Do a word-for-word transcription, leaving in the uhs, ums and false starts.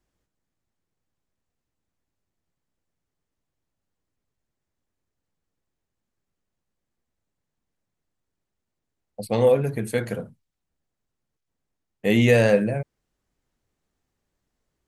اصل انا اقول لك الفكره. هي لعبه